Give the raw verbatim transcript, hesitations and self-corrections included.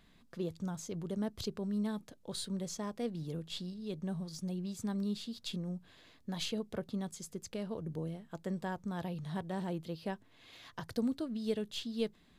května si budeme připomínat osmdesáté výročí jednoho z nejvýznamnějších činů našeho protinacistického odboje, atentát na Reinharda Heydricha. A k tomuto výročí je